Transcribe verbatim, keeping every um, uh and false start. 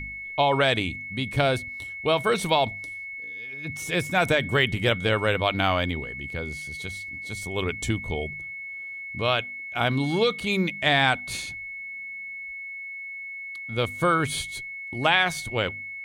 already because, well, first of all, it's it's not that great to get up there right about now anyway because it's just it's just a little bit too cold. But I'm looking at the first last wait